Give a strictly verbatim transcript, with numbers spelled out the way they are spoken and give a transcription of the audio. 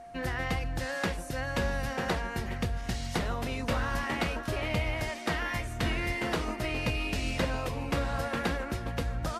like the sun. Tell me why can't I still be the one?